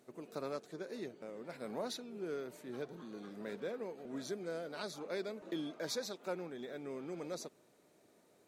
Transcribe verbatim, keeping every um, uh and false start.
كل قرارات قضائية، ونحن نواصل في هذا الميدان ويلزمنا نعزوا أيضا الأساس القانوني، لأنه نوم النصر